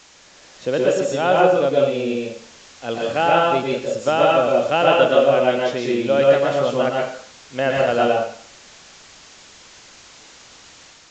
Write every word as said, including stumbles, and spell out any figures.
שבאת הסדרה הזאת גם היא הלכה והתעצבה והלכה לדבר הענק שהיא לא הייתה משהו ענק מההתחלה.